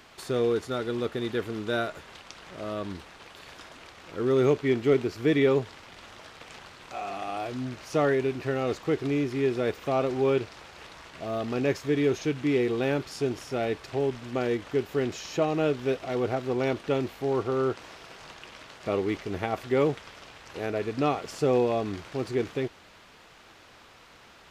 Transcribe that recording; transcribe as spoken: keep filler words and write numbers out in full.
so it's not going to look any different than that. Um, I really hope you enjoyed this video. Uh, I'm sorry it didn't turn out as quick and easy as I thought it would. Uh, my next video should be a lamp, since I told my good friend Shauna that I would have the lamp done for her about a week and a half ago, and I did not. So um, once again, thank